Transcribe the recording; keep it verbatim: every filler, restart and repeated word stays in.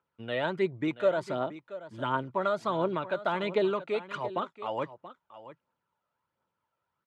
नयांत एक बेकर आसा, ल्हानपणासावन म्हाका ताणें केल्लो केक खावपाक आवडटा.